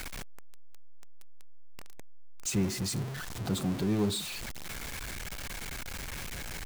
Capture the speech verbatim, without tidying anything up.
Sí, sí, sí. Entonces, como te digo, es